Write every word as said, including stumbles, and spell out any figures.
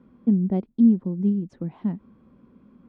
him that evil deeds were hacked.